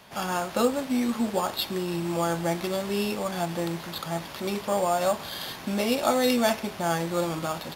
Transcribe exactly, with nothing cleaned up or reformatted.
Uh, those of you who watch me more regularly or have been subscribed to me for a while may already recognize what I'm about to